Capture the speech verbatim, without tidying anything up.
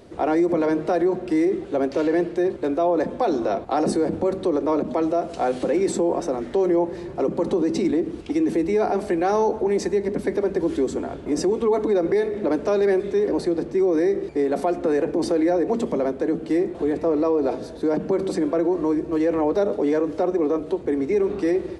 Han habido parlamentarios que lamentablemente le han dado la espalda a las ciudades puertos, le han dado la espalda a Valparaíso, a San Antonio, a los puertos de Chile y que en definitiva han frenado una iniciativa que es perfectamente constitucional. Y en segundo lugar porque también lamentablemente hemos sido testigos de eh, la falta de responsabilidad de muchos parlamentarios que podrían estar al lado de las ciudades puertos, sin embargo no, no llegaron a votar o llegaron tarde y por lo tanto permitieron que